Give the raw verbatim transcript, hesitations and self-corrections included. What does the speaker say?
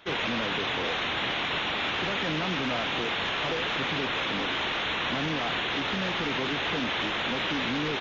を兼ねないでしょう。千葉県南部の明日、晴れ時々曇り、波はいちメートルごじゅっセンチ、後にメートル